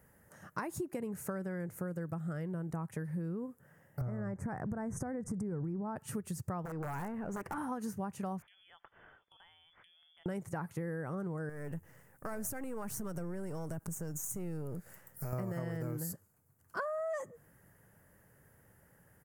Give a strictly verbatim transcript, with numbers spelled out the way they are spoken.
I keep getting further and further behind on Doctor Who. Uh, and I try, but I started to do a rewatch, which is probably why. I was like, oh, I'll just watch it all. Ninth Doctor onward. Or I was starting to watch some of the really old episodes too. Oh, and then, how were those? Uh,